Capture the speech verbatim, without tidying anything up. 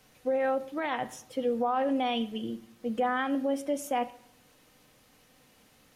Real threats to the Royal Navy began with the Second